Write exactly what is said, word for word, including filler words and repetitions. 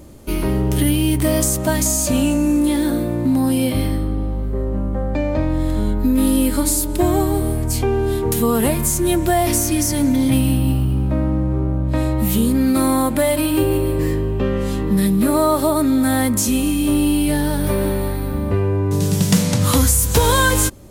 Прийде спасіння моє, мій Господь, Творець небес і землі. Він оберіг, на нього надія.